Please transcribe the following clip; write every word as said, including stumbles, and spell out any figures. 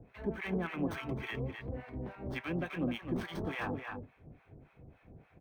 プレミアムもついてくる。自分だけのミックスリストや